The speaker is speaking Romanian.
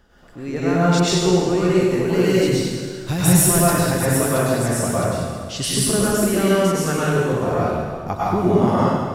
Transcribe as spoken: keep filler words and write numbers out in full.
Că era mișto, băiete, colegi, hai să facem, hai să facem, hai să facem. Și supra asta era o semnală corporală. Acum,